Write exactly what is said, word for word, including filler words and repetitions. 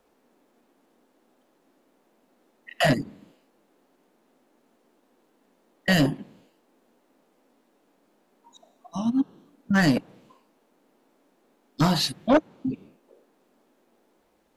ええ、ええ。ああ、はい。あ、すごい。